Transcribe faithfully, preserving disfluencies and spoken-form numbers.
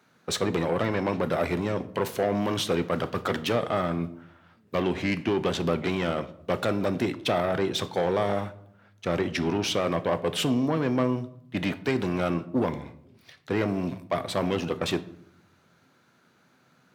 Sekali banyak orang yang memang pada akhirnya performance daripada pekerjaan, lalu hidup dan sebagainya, bahkan nanti cari sekolah, cari jurusan atau apa, semua memang didikte dengan uang. Tadi yang Pak Samuel sudah kasih